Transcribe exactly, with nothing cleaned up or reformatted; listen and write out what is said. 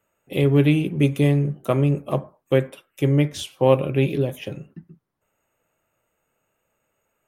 Avery began coming up with gimmicks for re-election.